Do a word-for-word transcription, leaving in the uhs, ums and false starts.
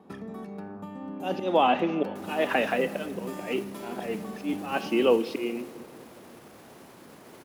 家姐話興和街係喺香港仔，但係唔知巴士路線。